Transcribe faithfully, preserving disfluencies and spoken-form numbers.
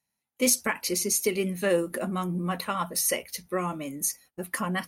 This practice is still in vogue among Madhava sect Brahmins of Karnataka.